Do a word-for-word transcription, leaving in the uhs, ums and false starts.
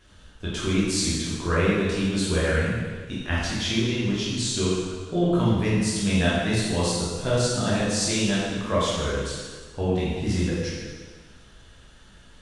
The tweed suit of grey that he was wearing, the attitude in which he stood, all convinced me that this was the person I had seen at the crossroads, holding his electric.